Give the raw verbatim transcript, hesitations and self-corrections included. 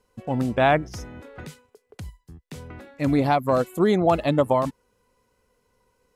forming bags. And we have our three in one end of arm